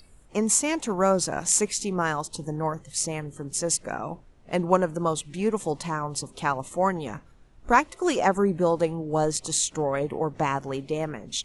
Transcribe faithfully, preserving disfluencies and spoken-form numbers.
In Santa Rosa, sixty miles to the north of San Francisco, and one of the most beautiful towns of California, practically every building was destroyed or badly damaged.